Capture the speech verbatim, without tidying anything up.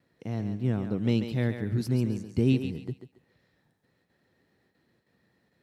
and, you know, the main character, whose name is David,